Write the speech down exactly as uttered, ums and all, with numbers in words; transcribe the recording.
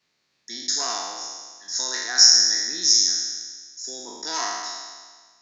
B twelve, and folic acid and magnesium form a bond